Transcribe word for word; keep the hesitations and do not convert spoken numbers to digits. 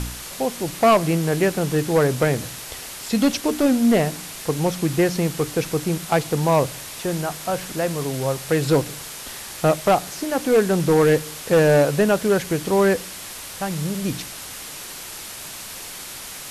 ose Pavlin në letrën drejtuar Hebrejve. Si do të shpëtojmë ne, për të mos kujdesemi për këtë shpëtim aq të madh që na është lajmëruar prej Zotit. Pra, si natyra lëndore dhe natyra shpirtërore ka një ligj.